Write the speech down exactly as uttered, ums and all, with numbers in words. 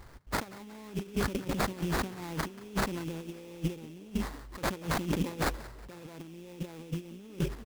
سلام و درود خدمت شما دوستان عزیز شنونده‌های گرامی. خوشحال هستم که باز در برنامه دروازه نور